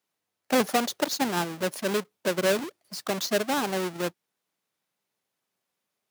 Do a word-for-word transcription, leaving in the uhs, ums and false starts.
El fons personal de Felip Pedrell es conserva a la biblioteca.